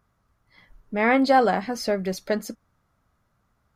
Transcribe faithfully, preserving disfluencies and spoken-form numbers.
Mariangela has served as principal